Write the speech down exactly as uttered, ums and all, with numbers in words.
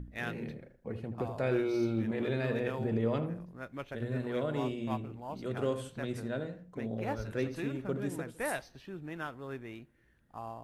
Eh, por ejemplo, está el melena de, de león, melena de león y, y otros medicinales como el reishi y cordyceps.